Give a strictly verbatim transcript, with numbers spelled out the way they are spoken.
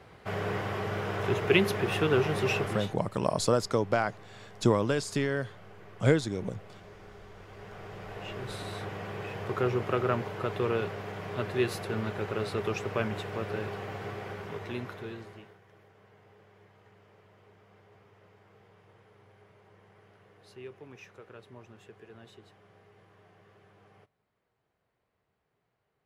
То есть, в принципе, все даже зашибись. Frank Walker lost. So let's go back to our list here. Oh, here's a good one. Сейчас покажу программку, которая ответственна как раз за то, что памяти хватает. Вот Link to эс ди. С ее помощью как раз можно все переносить.